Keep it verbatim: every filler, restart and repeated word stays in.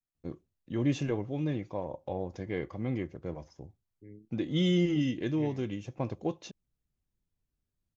그 요리 실력을 뽐내니까 어 되게 감명 깊게 봤어. 음, 근데 이 에드워드 음, 리 셰프한테 꽂힌